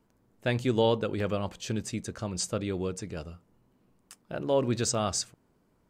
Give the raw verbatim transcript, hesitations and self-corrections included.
Thank you, Lord, that we have an opportunity to come and study your word together. And Lord, we just ask